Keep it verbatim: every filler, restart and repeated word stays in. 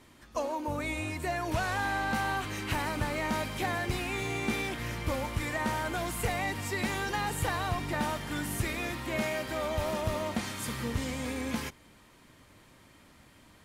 思い出は華やかに僕らの切なさを隠すけどそこに